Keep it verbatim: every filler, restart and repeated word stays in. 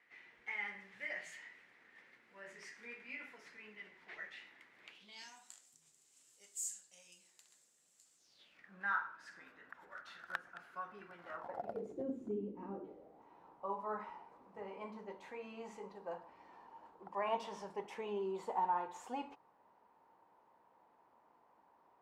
And this was a screen, beautiful screened-in porch. Now it's a not screened-in porch. It was a foggy window, but you can still see out over the into the trees, into the branches of the trees, and I'd sleep